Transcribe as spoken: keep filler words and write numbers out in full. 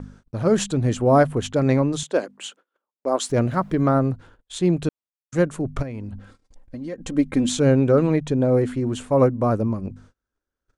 The host and his wife were standing on the steps, whilst the unhappy man seemed to dreadful pain, and yet to be concerned only to know if he was followed by the monk.